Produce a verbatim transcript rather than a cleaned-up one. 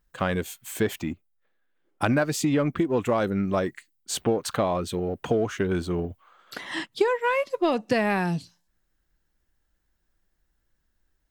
kind of fifty. I never see young people driving like sports cars or Porsches or... You're right about that.